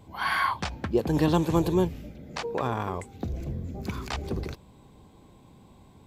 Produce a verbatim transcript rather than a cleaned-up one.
Wow, dia tenggelam teman-teman. Wow. Coba kita